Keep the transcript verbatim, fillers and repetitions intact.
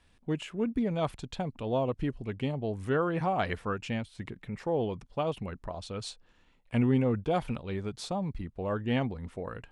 which would be enough to tempt a lot of people to gamble very high for a chance to get control of the plasmoid process, and we know definitely that some people are gambling for it.